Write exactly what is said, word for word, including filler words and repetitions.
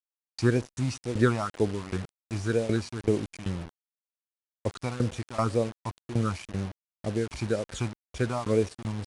Svědectví stvrdil Jákobovi, Izraeli svědil učení, o kterém přikázal otcům našim, aby je předávali svému